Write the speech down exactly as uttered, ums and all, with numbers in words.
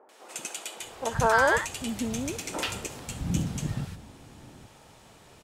Ajá. Uh-huh.